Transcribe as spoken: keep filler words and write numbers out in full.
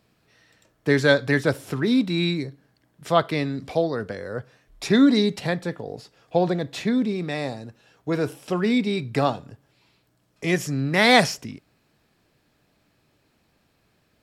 There's a there's a three D fucking polar bear, two D tentacles holding a two D man with a three D gun. It's nasty.